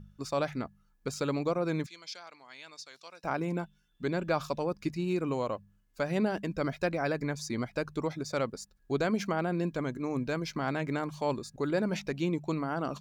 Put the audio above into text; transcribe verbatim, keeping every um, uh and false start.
لصالحنا، بس لمجرد إن في مشاعر معينة سيطرت علينا بنرجع خطوات كتير لورا. فهنا أنت محتاج علاج نفسي، محتاج تروح لثيرابيست، وده مش معناه إن أنت مجنون، ده مش معناه جنان خالص. كلنا محتاجين يكون معانا